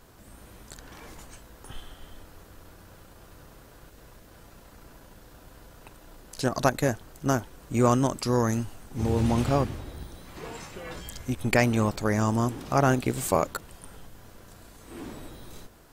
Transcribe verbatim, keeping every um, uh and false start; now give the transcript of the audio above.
Do you know, I don't care. No, you are not drawing more than one card. You can gain your three armor. I don't give a fuck.